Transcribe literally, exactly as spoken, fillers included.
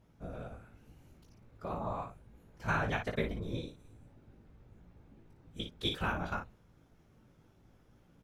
เอ่อก็ถ้าอยากจะเป็นอย่างนี้อีกกี่ครั้งนะครับ